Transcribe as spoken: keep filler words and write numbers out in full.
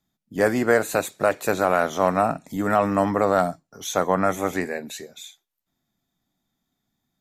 Hi ha diverses platges a la zona i un alt nombre de segones residències.